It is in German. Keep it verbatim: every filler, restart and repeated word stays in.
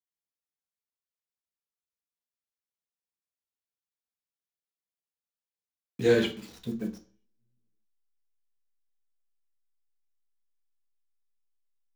Ja, ich mit.